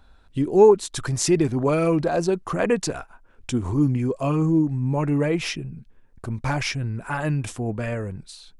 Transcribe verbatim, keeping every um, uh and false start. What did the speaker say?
You ought to consider the world as a creditor, to whom you owe moderation, compassion, and forbearance.